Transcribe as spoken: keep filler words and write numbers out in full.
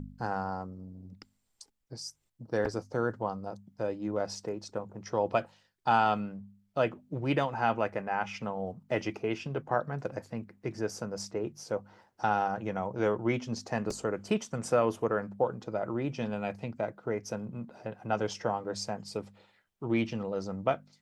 Um, there's, there's a third one that the U S states don't control, but um, like we don't have like a national education department that I think exists in the States. So, uh, you know, the regions tend to sort of teach themselves what are important to that region. And I think that creates an, another stronger sense of regionalism. But